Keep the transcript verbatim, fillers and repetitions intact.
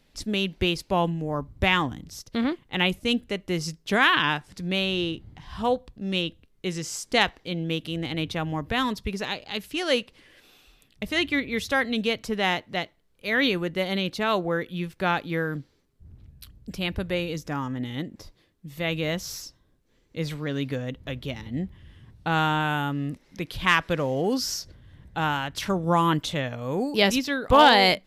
made baseball more balanced. Mm-hmm. And I think that this draft may help make is a step in making the N H L more balanced, because I, I feel like I feel like you're you're starting to get to that that area with the N H L where you've got your Tampa Bay is dominant, Vegas is really good again, um, the Capitals, uh, Toronto. Yes, these are but all